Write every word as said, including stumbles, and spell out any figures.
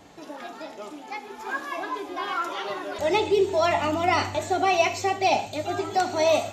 অনেকদিন পর আমরা সবাই একসাথে একত্রিত হয়ে